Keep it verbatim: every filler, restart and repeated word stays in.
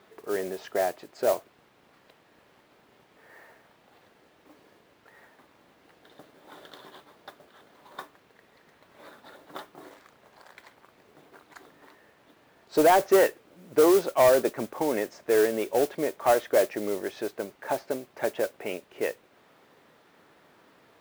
or in the scratch itself. So that's it. Those are the components that are in the Ultimate Car Scratch Remover System Custom Touch-Up Paint Kit.